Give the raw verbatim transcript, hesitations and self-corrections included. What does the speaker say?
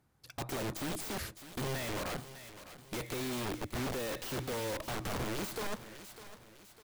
атлантійців і Неймора, який піде чи то антагоністом,